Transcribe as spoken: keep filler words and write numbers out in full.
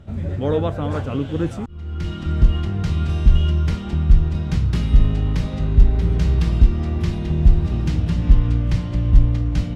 বড় বাস আমরা চালু করেছি।